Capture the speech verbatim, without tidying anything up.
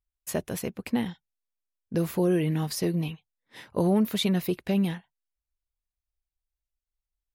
sätta sig på knä. Då får du din avsugning och hon får sina fickpengar.